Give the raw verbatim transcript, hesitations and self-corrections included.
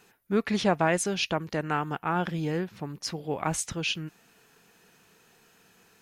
Möglicherweise stammt der Name Ariel vom zoroastrischen